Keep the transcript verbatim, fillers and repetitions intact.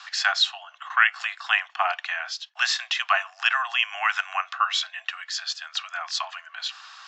successful and critically acclaimed podcast listened to by literally more than one person into existence without solving the mystery.